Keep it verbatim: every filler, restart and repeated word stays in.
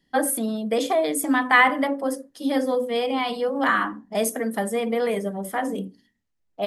Assim, deixa eles se matarem, depois que resolverem, aí eu, ah, é isso pra me fazer? Beleza, eu vou fazer.